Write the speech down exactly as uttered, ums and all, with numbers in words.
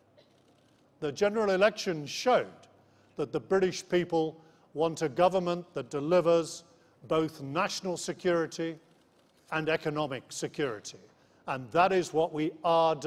The general election showed that the British people want a government that delivers both national security and economic security. And that is what we are